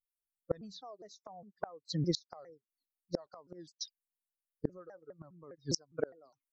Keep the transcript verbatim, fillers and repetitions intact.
When he saw the storm clouds in the sky, Jacob wished he would have remembered his umbrella.